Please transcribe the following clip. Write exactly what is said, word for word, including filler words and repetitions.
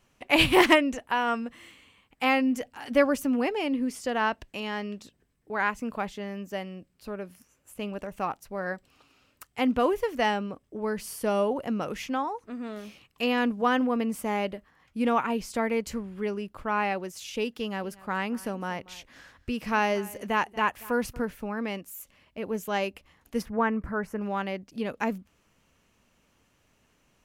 And um, and there were some women who stood up and were asking questions and sort of saying what their thoughts were. And both of them were so emotional. Mm-hmm. And one woman said, you know, I started to really cry. I was shaking. I was yeah, crying, crying so much, so much because, because that, that, that first per- performance, it was like this one person wanted, you know, I've